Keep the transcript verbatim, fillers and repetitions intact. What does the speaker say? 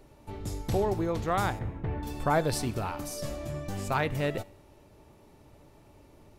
four-wheel drive, privacy glass, side head